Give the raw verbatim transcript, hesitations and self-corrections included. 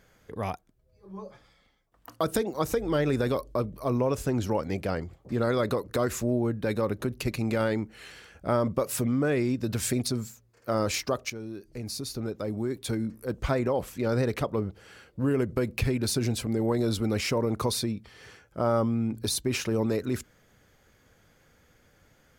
right? Well, I think I think mainly they got a, a lot of things right in their game. You know, they got go forward, they got a good kicking game. Um, but for me, the defensive uh, structure and system that they worked to, it paid off. You know, they had a couple of really big key decisions from their wingers when they shot in Kossi, um, especially on that left.